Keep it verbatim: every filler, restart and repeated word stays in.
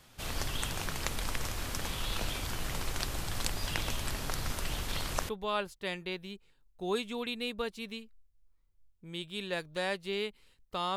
Football स्टडें दी कोई जोड़ी नेईं बची दी। मिगी लगदा ऐ जे तां